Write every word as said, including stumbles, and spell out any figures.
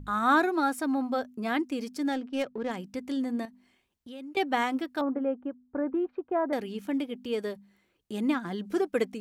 ആറ് മാസം മുമ്പ് ഞാൻ തിരിച്ചു നൽകിയ ഒരു ഐറ്റത്തിൽ നിന്ന് എൻറെ ബാങ്ക് അക്കൗണ്ടിലേക്ക് പ്രതീക്ഷിക്കാതെ റീഫണ്ട് കിട്ടിയത് എന്നെ അത്ഭുതപ്പെടുത്തി.